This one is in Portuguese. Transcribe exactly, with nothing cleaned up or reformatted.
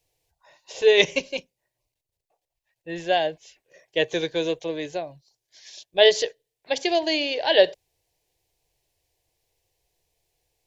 Sim, exato. Que é tudo coisa da televisão. Mas, mas tive ali, olha,